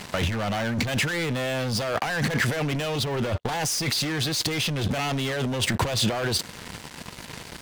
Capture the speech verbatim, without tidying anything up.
right here on Iron Country. And as our Iron Country family knows, over the last six years, this station has been on the air, the most requested artist